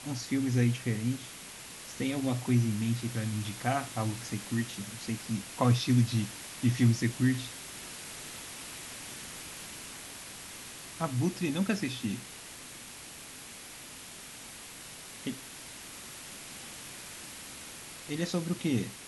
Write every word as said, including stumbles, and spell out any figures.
uns filmes aí diferentes. Você tem alguma coisa em mente aí pra me indicar? Algo que você curte? Não sei que, qual estilo de, de filme você curte. Abutre, nunca assisti. Ele é sobre o quê?